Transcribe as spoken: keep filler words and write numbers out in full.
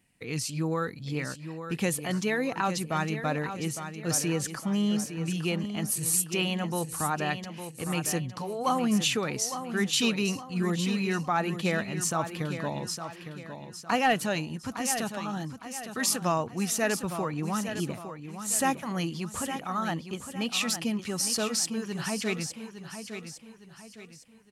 is your year your because year. Undaria Algae Body Butter is Osea's clean, vegan, clean, and sustainable and product. Sustainable it makes a glowing makes a choice glowing for achieving choice. your New Year body care and self-care goals. goals. I gotta tell you, you put this stuff on. First of all, we've said it before, you want to eat it. Secondly, you put it on, it makes your skin feel so smooth and hydrated.